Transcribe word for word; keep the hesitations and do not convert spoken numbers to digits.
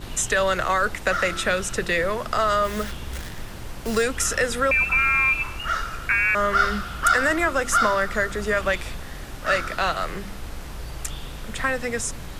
still an arc that they chose to do. Um, Luke's is really... Um, and then you have, like, smaller characters. You have, like, like, um... I'm trying to think of